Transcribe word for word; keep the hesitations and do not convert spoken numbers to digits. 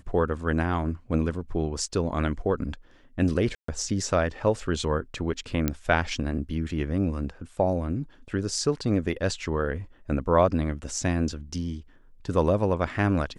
port of renown when Liverpool was still unimportant, and later a seaside health resort to which came the fashion and beauty of England, had fallen, through the silting of the estuary and the broadening of the sands of Dee, to the level of a hamlet